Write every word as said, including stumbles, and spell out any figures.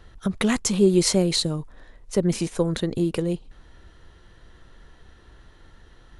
"I'm glad to hear you say so," said Missus Thornton eagerly.